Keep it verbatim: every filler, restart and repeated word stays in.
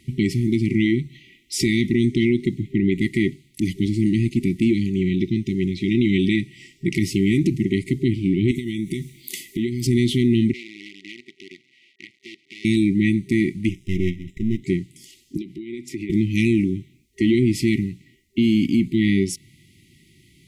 los países en desarrollo, sea de pronto algo que pues permita que las cosas sean más equitativas a nivel de contaminación, a nivel de, de crecimiento, porque es que pues lógicamente ellos hacen eso en nombre realmente disparejo. Es como que no pueden exigirnos algo que ellos hicieron y, y pues